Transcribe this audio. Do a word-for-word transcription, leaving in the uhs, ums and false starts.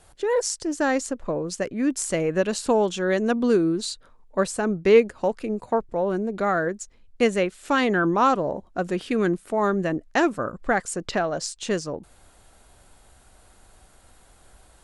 Just as I suppose that you'd say that a soldier in the Blues, or some big hulking corporal in the Guards, is a finer model of the human form than ever Praxiteles chiseled.